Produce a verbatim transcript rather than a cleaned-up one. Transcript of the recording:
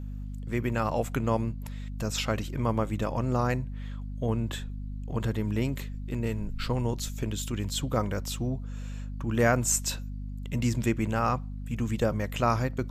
Webinar aufgenommen. Das schalte ich immer mal wieder online und unter dem Link in den Shownotes findest du den Zugang dazu. Du lernst in diesem Webinar, wie du wieder mehr Klarheit bekommst,